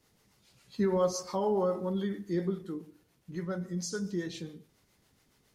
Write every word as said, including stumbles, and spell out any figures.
He was, however, only able to give an instantiation.